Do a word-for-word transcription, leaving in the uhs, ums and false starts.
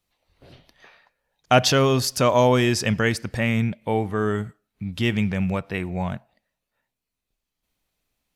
I chose to always embrace the pain over giving them what they want.